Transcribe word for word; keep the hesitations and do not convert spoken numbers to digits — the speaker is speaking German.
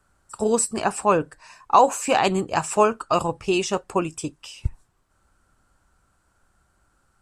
Großen Erfolg, auch für einen Erfolg europäischer Politik.